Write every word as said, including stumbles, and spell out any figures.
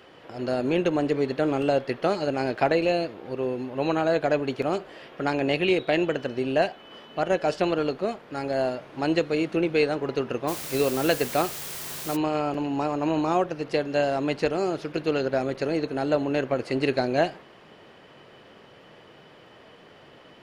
அந்த மீண்டும் மஞ்சள் பை திட்டம் நல்ல திட்டம். அதை நாங்கள் கடையில் ஒரு ரொம்ப நாளாகவே கடைபிடிக்கிறோம். இப்போ நாங்கள் நெகிழியை பயன்படுத்துறது இல்லை. வர்ற கஸ்டமர்களுக்கும் நாங்கள் மஞ்சள் பை துணி பை தான் கொடுத்துட்ருக்கோம். இது ஒரு நல்ல திட்டம். நம்ம நம்ம நம்ம மாவட்டத்தை சேர்ந்த அமைச்சரும் சுற்றுச்சூழல் அமைச்சரும் இதுக்கு நல்ல முன்னேற்பாடு செஞ்சுருக்காங்க.